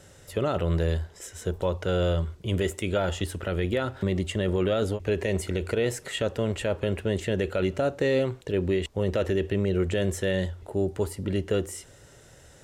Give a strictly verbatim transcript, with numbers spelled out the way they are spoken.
unde să se poată investiga și supraveghea. Medicina evoluează, pretențiile cresc și atunci pentru medicină de calitate trebuie o unitate de primiri urgențe cu posibilități